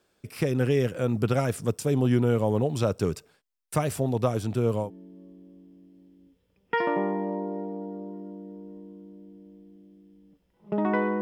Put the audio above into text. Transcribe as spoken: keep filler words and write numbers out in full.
Ik genereer een bedrijf wat twee miljoen euro aan omzet doet. vijfhonderdduizend euro.